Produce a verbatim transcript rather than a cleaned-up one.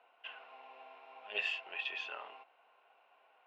Eis, möchte ich sagen.